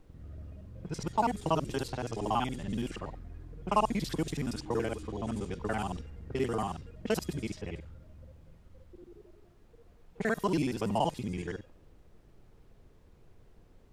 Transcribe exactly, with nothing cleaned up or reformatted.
This club just has a line and neutral. I'll be switching this program for loans of the ground later on, just to be safe. Carefully use a multimeter.